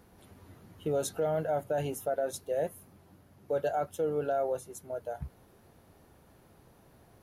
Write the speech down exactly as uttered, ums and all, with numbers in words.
He was crowned after his father's death, but the actual ruler was his mother.